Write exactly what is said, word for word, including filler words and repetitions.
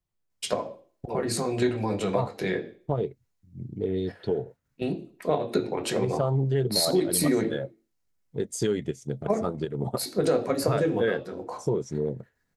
した。パリ・サンジェルマンじゃなくあ、て、はい。えっと、んあ、合ってるのかな、違パリ・サうな。ンジェルマンすごいあり、ありま強い。すね。え、強いですね、パリ・あれサンジェルマン。つじゃあ、パリ・サンジェはい。ルマンで合ってええ、るのか。そうですね。